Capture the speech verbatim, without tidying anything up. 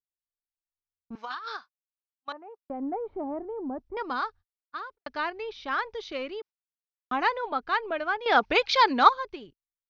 વાહ! મને ચેન્નઈ શહેરની મધ્યમાં આ પ્રકારની શાંત શેરીમાં ભાડાનું મકાન મળવાની અપેક્ષા નહોતી.